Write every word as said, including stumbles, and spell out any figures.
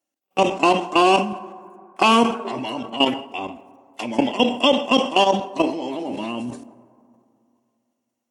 Um, um, um, um, um, um, um, um, um, um, um, um, um, um, um, um, um, um.